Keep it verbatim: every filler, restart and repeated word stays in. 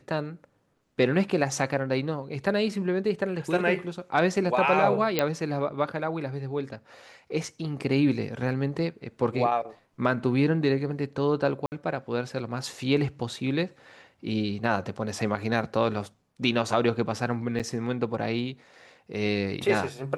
están, pero no es que las sacaron de ahí, no, están ahí simplemente y están al descubierto incluso. A veces las wow. tapa el agua y a veces las baja el agua y las ves de vuelta. Es increíble, realmente, porque wow. mantuvieron directamente todo tal cual para poder ser lo más fieles posibles. Y nada, te pones a imaginar todos los dinosaurios que pasaron en ese momento por ahí. Eh, y sí, nada, sí,